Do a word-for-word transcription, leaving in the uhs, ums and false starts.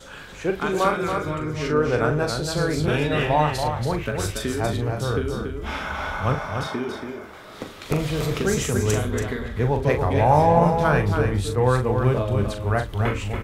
Should be monitored to ensure that unnecessary gain or loss of moisture hasn't occurred. One, one, two. Changes appreciably. It will take a long time to restore the wood to its correct moisture.